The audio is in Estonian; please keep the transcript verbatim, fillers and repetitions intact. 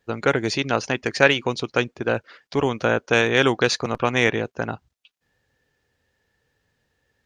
on kõrges hinnas näiteks ärikonsultantide, turundajate ja elukeskkonna planeerijatena.